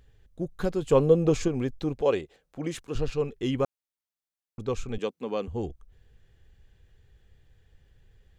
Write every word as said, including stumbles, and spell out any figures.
কুখ্যাত চন্দনদস্যুর মৃত্যুর পরে পুলিশ প্রশাসন এইবার পরিদর্শনে যত্নবান হোক